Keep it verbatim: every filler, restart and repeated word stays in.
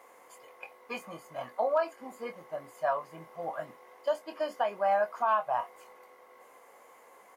Businessmen always considered themselves important just because they wear a cravat.